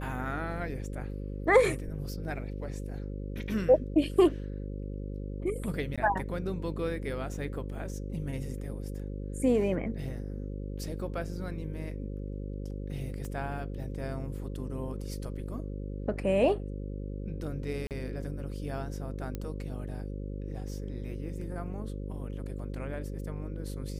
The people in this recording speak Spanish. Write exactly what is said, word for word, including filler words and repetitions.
Ah, ya está. Ya tenemos una respuesta. Ok, mira, te cuento un poco de qué va Psycho Pass y me dices si te gusta. Sí, dime. Eh, Psycho Pass es un anime eh, que está planteado en un futuro distópico. Ok. Donde la tecnología ha avanzado tanto que ahora las leyes, digamos, o lo que controla este mundo es un sistema